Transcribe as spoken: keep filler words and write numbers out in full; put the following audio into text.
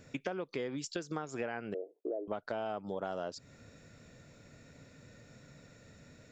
Ahorita lo que he visto es más grande, la albahaca morada.